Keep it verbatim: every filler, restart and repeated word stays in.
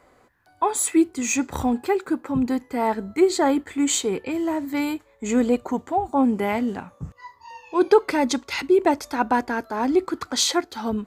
Ensuite, je prends quelques pommes de terre déjà épluchées et lavées. Je les coupe en rondelles. ودوكا جبت حبيبات تاع بطاطا اللي كنت قشرتهم